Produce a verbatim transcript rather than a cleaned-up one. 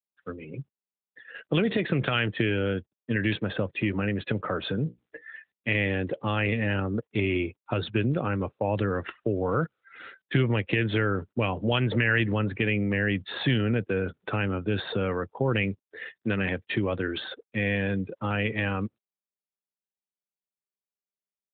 for me. But let me take some time to introduce myself to you. My name is Tim Carson, and I am a husband. I'm a father of four. Two of my kids are, well, one's married, one's getting married soon at the time of this uh, recording. And then I have two others. And I am